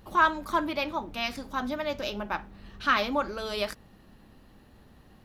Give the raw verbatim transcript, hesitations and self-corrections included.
ความ confidence ของแกคือความเชื่อมั่นในตัวเองมันแบบหายไปหมดเลยอะ